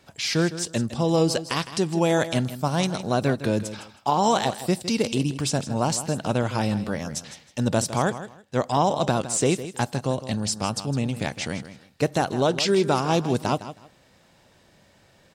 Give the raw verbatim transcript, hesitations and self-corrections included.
Shirts and polos, activewear, and fine leather goods, all at fifty to eighty percent less than other high-end brands. And the best part? They're all about safe, ethical, and responsible manufacturing. Get that luxury vibe without...